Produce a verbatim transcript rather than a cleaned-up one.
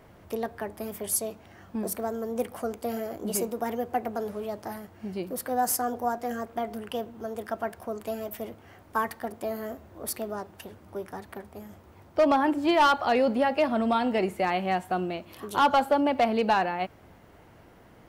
तिलक करते हैं फिर से, उसके बाद मंदिर खोलते हैं, जैसे दोपहर में पट बंद हो जाता है, तो उसके बाद शाम को आते हैं, हाथ पैर धुल के मंदिर का पट खोलते हैं, फिर पाठ करते हैं, उसके बाद फिर कोई कार्य करते हैं। तो महंत जी, आप अयोध्या के हनुमानगढ़ी से आए हैं असम में, आप असम में पहली बार आए,